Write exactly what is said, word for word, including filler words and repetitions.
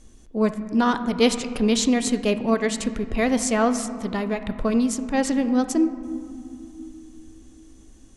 Were not the district commissioners who gave orders to prepare the sales the direct appointees of President Wilson?